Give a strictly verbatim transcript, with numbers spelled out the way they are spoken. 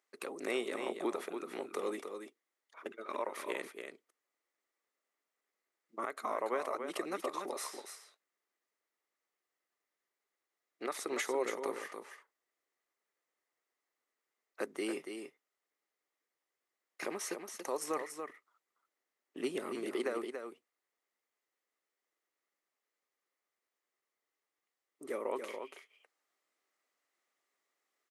كونية موجودة في المنطقة دي، حاجة قرف يعني. يعني معاك عربية تعديك النفق خلاص، نفس المشوار يعتبر. قد ايه؟ خمس ساعات؟ بتهزر ليه يا عم؟ بعيدة اوي يا راجل.